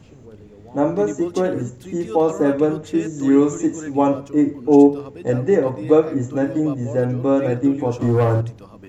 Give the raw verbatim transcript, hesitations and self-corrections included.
Number sequence is T four seven three zero six one eight O and date of birth is nineteen December nineteen forty-one.